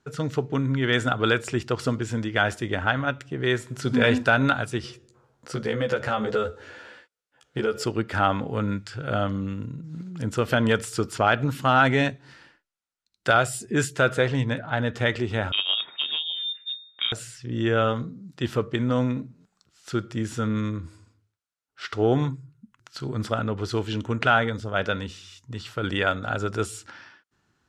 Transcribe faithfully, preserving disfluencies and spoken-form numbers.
verbunden gewesen, aber letztlich doch so ein bisschen die geistige Heimat gewesen, zu der mhm. ich dann, als ich zu Demeter kam, wieder, wieder zurückkam. Und ähm, insofern jetzt zur zweiten Frage. Das ist tatsächlich eine, eine tägliche Herausforderung, dass wir die Verbindung zu diesem Strom, zu unserer anthroposophischen Grundlage und so weiter nicht, nicht verlieren. Also das